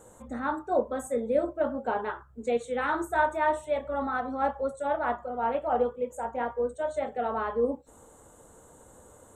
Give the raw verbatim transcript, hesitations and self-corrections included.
ધામ તો બસ લેવ પ્રભુ કા નામ। જય શ્રી રામ સાથે આ શેર કરવામાં આવ્યું હોય પોસ્ટર। વાત કરવામાં આવે કે ઓડિયો ક્લિપ સાથે આ પોસ્ટર શેર કરવામાં આવ્યું।